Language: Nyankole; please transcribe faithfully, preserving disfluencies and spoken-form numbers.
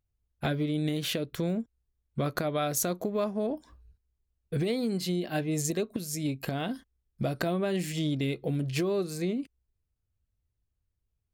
abiri n'eshatu bakabaasa kubaho. Baingi abaizire kuziika bakaba bajwaire omujoozi